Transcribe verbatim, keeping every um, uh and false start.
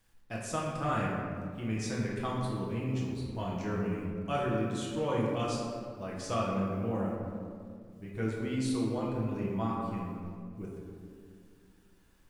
At some time he may send a council of angels upon Germany, utterly destroying us like Sodom and Gomorrah, because we so wantonly mock him with